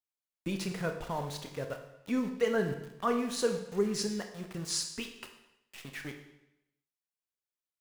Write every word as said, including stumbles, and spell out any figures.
beating her palms together. "You villain! Are you so brazen that you can speak?" she shrieked.